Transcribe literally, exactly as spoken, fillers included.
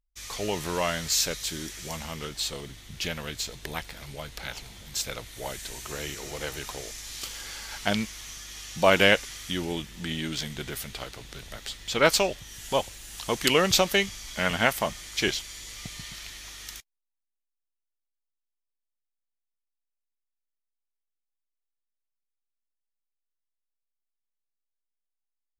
color variance set to one hundred, so it generates a black and white pattern instead of white or gray or whatever you call. And by that you will be using the different type of bitmaps. So that's all. Well, hope you learned something and have fun. Cheers.